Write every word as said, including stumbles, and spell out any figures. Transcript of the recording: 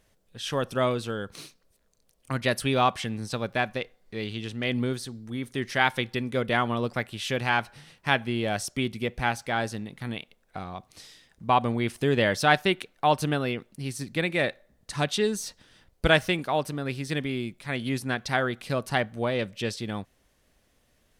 short throws or or jet sweep options and stuff like that. They, they, he just made moves, weaved through traffic, didn't go down when it looked like he should have, had the uh, speed to get past guys and kind of uh, bob and weave through there. So I think ultimately he's going to get touches, but I think ultimately he's going to be kind of using that Tyreek Hill type way of just, you know,